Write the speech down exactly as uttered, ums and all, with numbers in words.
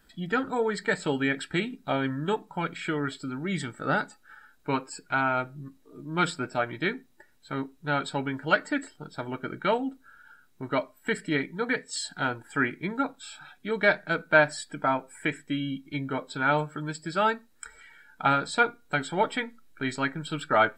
You don't always get all the X P. I'm not quite sure as to the reason for that, but um, most of the time you do. So now it's all been collected. Let's have a look at the gold. We've got fifty-eight nuggets and three ingots. You'll get at best about fifty ingots an hour from this design. Uh, so, thanks for watching. Please like and subscribe.